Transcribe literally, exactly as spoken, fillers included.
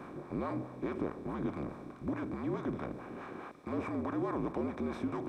Нам это выгодно. Будет невыгодно нашему боливару дополнительный следок